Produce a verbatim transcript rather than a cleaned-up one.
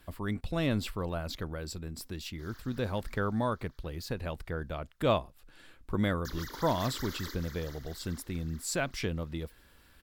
offering plans for Alaska residents this year through the healthcare marketplace at healthcare dot gov. Premera Blue Cross, which has been available since the inception of the